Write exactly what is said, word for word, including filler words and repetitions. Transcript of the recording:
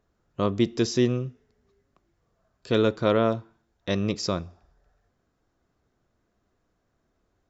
Robitussin Calacara and Nixon